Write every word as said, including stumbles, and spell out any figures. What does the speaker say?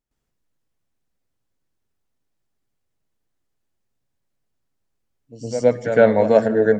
بالظبط كده، الموضوع حلو جدا.